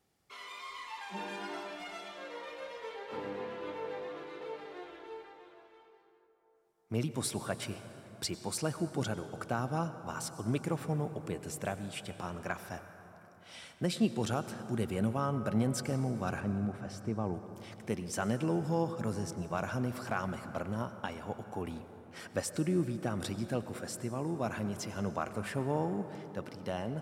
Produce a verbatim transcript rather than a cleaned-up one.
Milí posluchači, při poslechu pořadu Oktáva vás od mikrofonu opět zdraví Štěpán Grafe. Dnešní pořad bude věnován brněnskému varhannímu festivalu, který zanedlouho rozezní varhany v chrámech Brna a jeho okolí. Ve studiu vítám ředitelku festivalu, varhanici Hanu Bartošovou. Dobrý den.